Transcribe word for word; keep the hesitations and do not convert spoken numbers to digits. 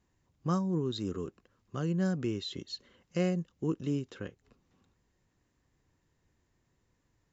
Mount Rosie Road Marina Bay Suites and Woodleigh Track